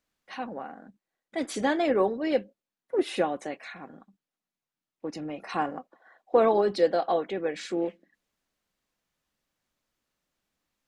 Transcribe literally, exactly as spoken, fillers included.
看完，但其他内容我也不需要再看了，我就没看了。或者我觉得哦，这本书